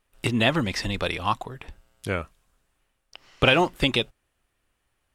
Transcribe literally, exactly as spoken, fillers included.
it never makes anybody awkward. Yeah. But I don't think it